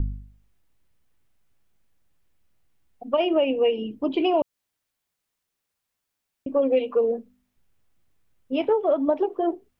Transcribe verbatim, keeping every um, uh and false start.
वही वही वही, कुछ नहीं हो। बिल्कुल बिल्कुल। ये तो मतलब